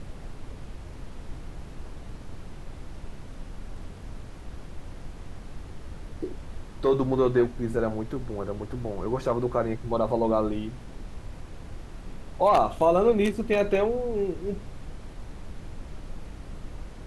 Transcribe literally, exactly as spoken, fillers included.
Todo mundo odeia o Chris, era muito bom, era muito bom. Eu gostava do carinha que morava logo ali. Ó, falando nisso, tem até um, um